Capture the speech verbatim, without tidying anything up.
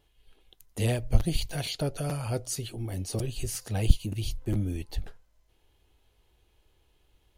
Der Berichterstatter hat sich um ein solches Gleichgewicht bemüht.